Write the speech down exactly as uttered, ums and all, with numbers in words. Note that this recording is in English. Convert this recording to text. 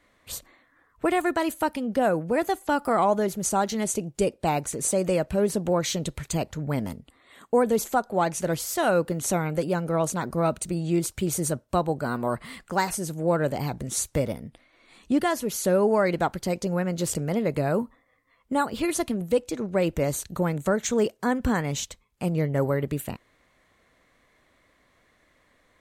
Where'd everybody fucking go? Where the fuck are all those misogynistic dickbags that say they oppose abortion to protect women? Or those fuckwads that are so concerned that young girls not grow up to be used pieces of bubblegum or glasses of water that have been spit in? You guys were so worried about protecting women just a minute ago. Now here's a convicted rapist going virtually unpunished, and you're nowhere to be found.